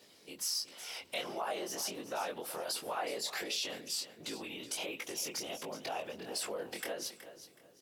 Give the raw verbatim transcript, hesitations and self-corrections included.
It's, and why is this even valuable for us? Why, as Christians, do we need to take this example and dive into this word? Because